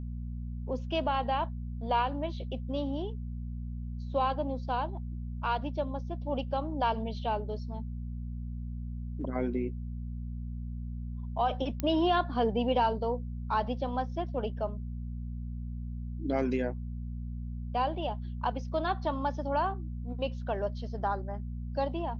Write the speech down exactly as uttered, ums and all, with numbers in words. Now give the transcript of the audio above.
उसके बाद आप लाल मिर्च इतनी ही स्वाद अनुसार, आधी चम्मच से थोड़ी कम लाल मिर्च डाल दो इसमें। डाल दी। और इतनी ही आप हल्दी भी डाल दो, आधी चम्मच से थोड़ी कम। डाल दिया। डाल दिया। अब इसको ना चम्मच से थोड़ा मिक्स कर लो अच्छे से दाल में। कर दिया।